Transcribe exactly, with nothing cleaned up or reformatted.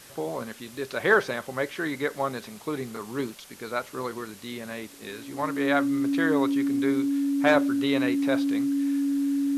And if you, it's a hair sample, make sure you get one that's including the roots, because that's really where the D N A is. You want to be have material that you can do have for D N A testing.